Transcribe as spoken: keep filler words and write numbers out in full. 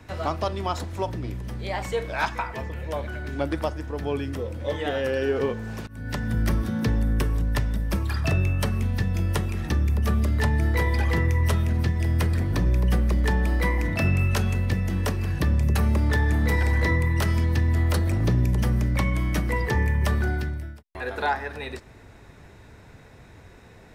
Nonton nih, masuk vlog nih. Iya, sip. Masuk vlog. Nanti pasti Probolinggo. Oke, okay, yuk. Hari terakhir nih di